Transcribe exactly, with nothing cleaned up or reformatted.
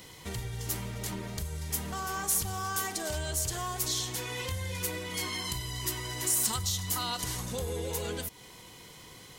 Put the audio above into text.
A spider's touch, such a cold